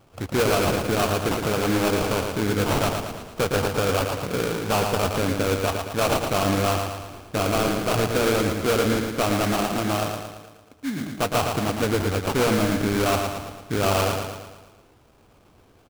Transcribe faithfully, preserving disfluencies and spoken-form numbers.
Työläisiä harjoitteleva nuoriso yhdessä toteuttavat välttärakenteita vastaan ja, ja näin vähitellen työden mittaan nämä, nämä tapahtumat levyisivät Suomeenkin ja, ja